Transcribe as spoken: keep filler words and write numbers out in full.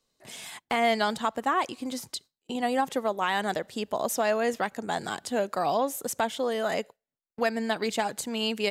And on top of that, you can just, you know, you don't have to rely on other people. So I always recommend that to girls, especially like women that reach out to me via